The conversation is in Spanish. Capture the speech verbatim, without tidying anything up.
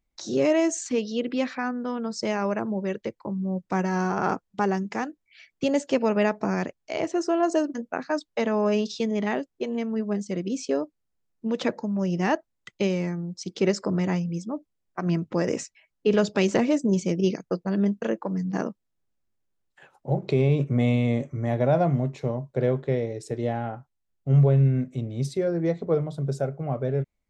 quieres seguir viajando, no sé, ahora moverte como para Balancán, tienes que volver a pagar. Esas son las desventajas, pero en general tiene muy buen servicio, mucha comodidad. Em, si quieres comer ahí mismo, también puedes. Y los paisajes ni se diga, totalmente recomendado. Ok, me, me agrada mucho. Creo que sería un buen inicio de viaje. Podemos empezar como a ver